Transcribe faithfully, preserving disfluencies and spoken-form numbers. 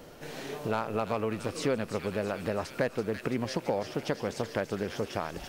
la, la valorizzazione proprio della, dell'aspetto del primo soccorso, c'è questo aspetto del sociale.